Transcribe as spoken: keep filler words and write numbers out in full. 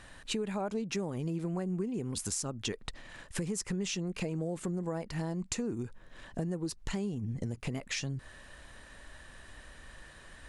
She would hardly join even when William was the subject, for his commission came all from the right hand too, and there was pain in the connection.